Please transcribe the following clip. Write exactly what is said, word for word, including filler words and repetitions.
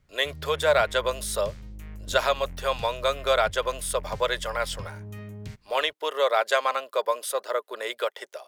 ନିଙ୍ଗଥୋଜା ରାଜବଂଶ, ଯାହା ମଧ୍ୟ ମଙ୍ଗଙ୍ଗ ରାଜବଂଶ ଭାବରେ ଜଣାଶୁଣା, ମଣିପୁରର ରାଜାମାନଙ୍କ ବଂଶଧରକୁ ନେଇ ଗଠିତ ।